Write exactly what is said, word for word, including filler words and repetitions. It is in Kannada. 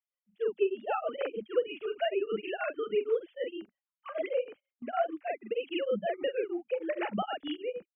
ದುಃಖಿಯಾದೆ ಜ್ಯೋತಿಷು ಕರೆಯುವುದಿಲ್ಲಾಗುವುದೇನೋ ಸರಿ, ಆದರೆ ನಾನು ಕಟ್ಟಬೇಕಿರುವ ದಂಡಗಳು ಕೆಲ ಬಾಕಿ ಇವೆ.